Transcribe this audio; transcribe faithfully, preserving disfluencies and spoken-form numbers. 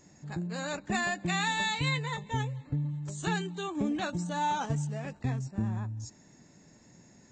ከአገር ከቀዬ ነቃይ ስንቱን ነፍስ አስለቀሰ